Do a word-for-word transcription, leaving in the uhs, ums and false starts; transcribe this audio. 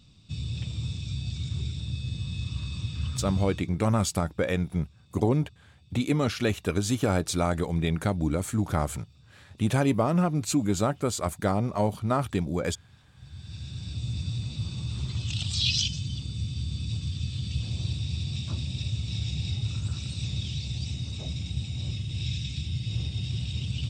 Am heutigen Donnerstag beenden. Grund: die immer schlechtere Sicherheitslage um den Kabuler Flughafen. Die Taliban haben zugesagt, dass Afghanen auch nach dem U S